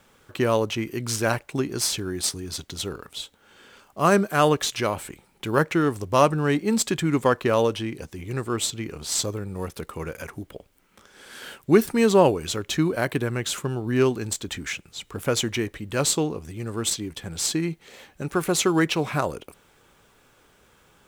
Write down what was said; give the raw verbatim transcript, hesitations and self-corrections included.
archaeology exactly as seriously as it deserves. I'm Alex Joffe, director of the Bob and Ray Institute of Archaeology at the University of Southern North Dakota at Hoople. With me, as always, are two academics from real institutions, Professor J P Dessel of the University of Tennessee and Professor Rachel Hallett.